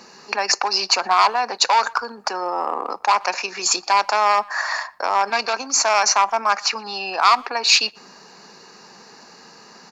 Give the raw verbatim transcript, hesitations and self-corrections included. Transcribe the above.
expozițională, deci oricând uh, poate fi vizitată. Uh, noi dorim să, să avem acțiuni ample și